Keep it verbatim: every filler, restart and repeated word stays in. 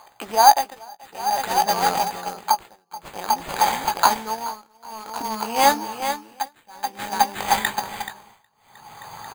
Я это оно